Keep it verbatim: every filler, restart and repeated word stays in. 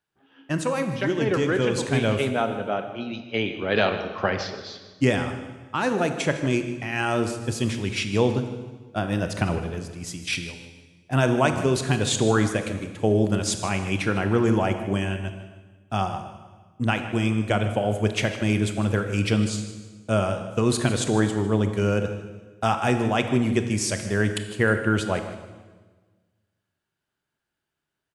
And so I really Checkmate dig those kind originally of came out in about eighty-eight, right out of the Crisis. yeah. I like Checkmate as essentially Shield. I mean, that's kind of what it is, D C's Shield. And I like those kind of stories that can be told in a spy nature. And I really like when uh, Nightwing got involved with Checkmate as one of their agents. Uh, those kind of stories were really good. Uh, I like when you get these secondary characters like